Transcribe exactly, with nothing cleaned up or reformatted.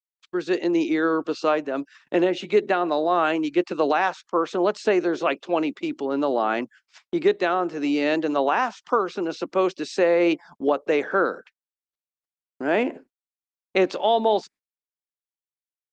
whispers it in the ear beside them. And as you get down the line, you get to the last person. Let's say there's like twenty people in the line. You get down to the end, and the last person is supposed to say what they heard, right? It's almost